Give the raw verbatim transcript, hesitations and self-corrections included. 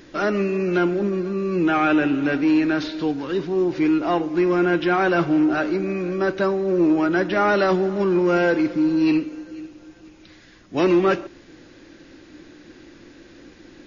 أن نمن على الذين استضعفوا في الأرض ونجعلهم أئمة ونجعلهم الوارثين ونمكن